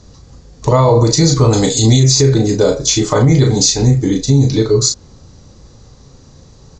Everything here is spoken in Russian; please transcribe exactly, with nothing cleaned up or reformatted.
Право быть избранными имеют все кандидаты, чьи фамилии внесены в бюллетени для голосования.